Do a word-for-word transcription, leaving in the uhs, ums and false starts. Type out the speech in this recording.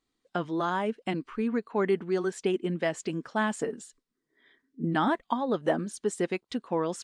of live and pre-recorded real estate investing classes. Not all of them specific to Coral